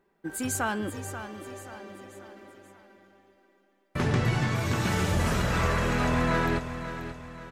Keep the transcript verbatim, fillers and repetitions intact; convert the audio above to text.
資訊。